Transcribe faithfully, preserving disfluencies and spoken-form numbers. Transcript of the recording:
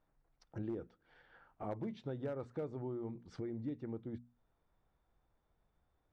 лет. А обычно я рассказываю своим детям эту историю.